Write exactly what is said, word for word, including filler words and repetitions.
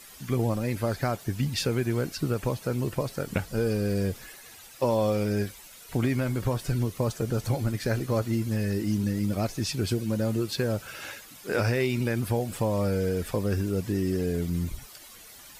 whistlebloweren rent faktisk har et bevis, så vil det jo altid være påstand mod påstand. Ja. Øh, og problemet er med påstand mod påstand, der står man ikke særlig godt i en, i en, i en retslig situation. Man er jo nødt til at, at have en eller anden form for, for hvad hedder det... Øh,